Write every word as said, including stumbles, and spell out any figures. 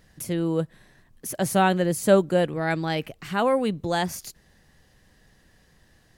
to a song that is so good where I'm like, how are we blessed